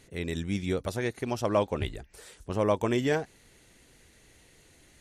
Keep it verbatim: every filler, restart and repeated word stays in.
en el vídeo. Pasa que es que hemos hablado con ella. Hemos hablado con ella